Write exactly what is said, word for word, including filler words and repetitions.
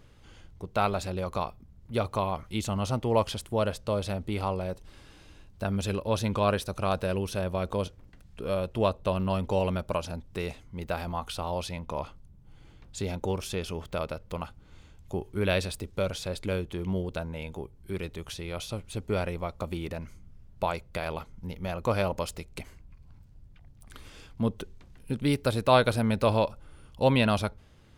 kuin tällaisella, joka jakaa ison osan tuloksesta vuodesta toiseen pihalle, että tämmöisillä osinkoaristokraateilla usein vaikka tuotto on noin kolme prosenttia, mitä he maksaa osinkoa siihen kurssiin suhteutettuna, kun yleisesti pörsseistä löytyy muuten niin kuin yrityksiä, jossa se pyörii vaikka viiden paikkeilla niin melko helpostikin. Mutta nyt viittasit aikaisemmin tuohon omien osa,